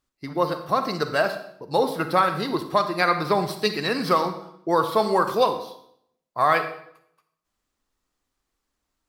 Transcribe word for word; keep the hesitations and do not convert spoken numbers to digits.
He wasn't punting the best, but most of the time he was punting out of his own stinking end zone or somewhere close. All right?